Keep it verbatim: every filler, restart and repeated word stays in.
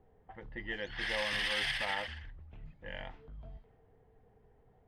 to get it to go in reverse fast. Yeah.